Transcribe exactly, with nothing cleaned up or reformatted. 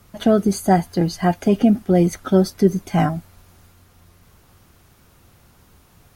Natural disasters have taken place close to the town.